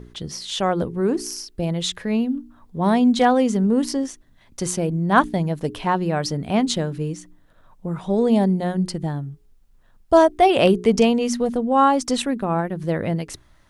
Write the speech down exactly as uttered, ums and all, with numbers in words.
which is Charlotte Russe, Spanish cream, wine jellies and mousses, to say nothing of the caviars and anchovies, were wholly unknown to them. But they ate the dainties with a wise disregard of their inexperience.